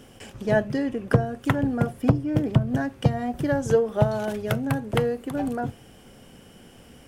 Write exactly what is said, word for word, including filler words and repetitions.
Il y a deux, deux gars qui veulent ma fille, il y en a qu'un qui la saura, il y en a deux qui veulent ma